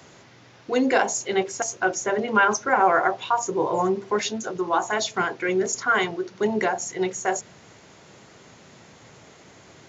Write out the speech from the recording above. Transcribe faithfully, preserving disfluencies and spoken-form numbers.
Wind gusts in excess of seventy miles per hour are possible along portions of the Wasatch Front during this time, with wind gusts in excess